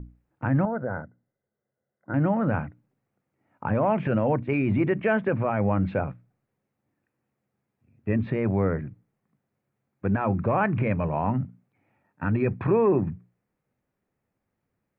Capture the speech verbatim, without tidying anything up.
I know that. I know that. I also know it's easy to justify oneself. Didn't say a word. But now God came along and he approved